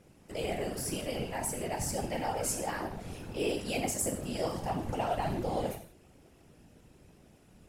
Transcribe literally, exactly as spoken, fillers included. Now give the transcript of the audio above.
de reducir la aceleración de la obesidad eh, y en ese sentido estamos colaborando